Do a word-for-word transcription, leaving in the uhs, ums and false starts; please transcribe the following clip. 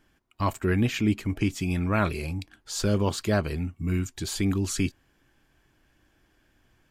After initially competing in rallying, Servoz Gavin moved to single-seater.